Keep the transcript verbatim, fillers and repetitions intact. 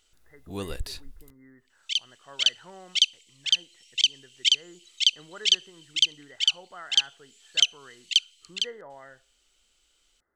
Will it? That we can use on the car ride home, at night, at the end of the day, and what are the things we can do to help our athletes separate who they are